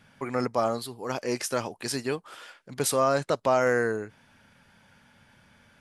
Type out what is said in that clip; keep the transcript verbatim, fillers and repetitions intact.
porque no le pagaron sus horas extras o qué sé yo, empezó a destapar